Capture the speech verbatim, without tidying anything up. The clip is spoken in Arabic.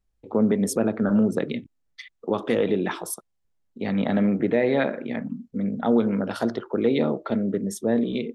يكون بالنسبة لك نموذج يعني واقعي للي حصل. يعني أنا من البداية، يعني من أول ما دخلت الكلية، وكان بالنسبة لي